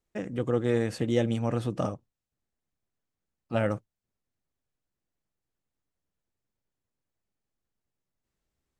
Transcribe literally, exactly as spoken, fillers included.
eh, yo creo que sería el mismo resultado. Claro.